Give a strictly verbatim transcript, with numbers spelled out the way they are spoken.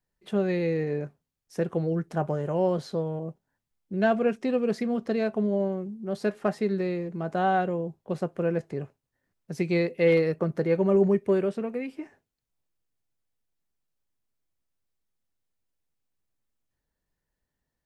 hecho de ser como ultra poderoso, nada por el estilo, pero sí me gustaría como no ser fácil de matar o cosas por el estilo. Así que eh, contaría como algo muy poderoso lo que dije.